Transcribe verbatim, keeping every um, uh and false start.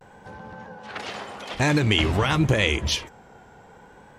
Enemy rampage.